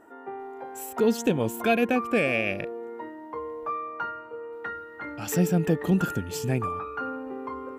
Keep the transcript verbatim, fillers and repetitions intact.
少しでも好かれたくて。浅井さんってコンタクトにしないの？